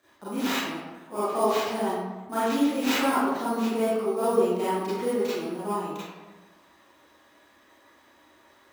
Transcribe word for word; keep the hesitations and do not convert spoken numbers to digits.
A mystery, or a false turn, might easily start the clumsy vehicle rolling down the declivity on the right.